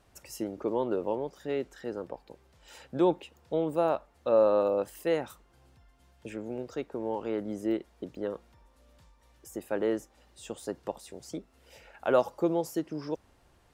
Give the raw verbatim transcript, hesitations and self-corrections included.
parce que c'est une commande vraiment très très importante. Donc on va euh, faire, je vais vous montrer comment réaliser eh bien, ces falaises sur cette portion-ci. Alors commencez toujours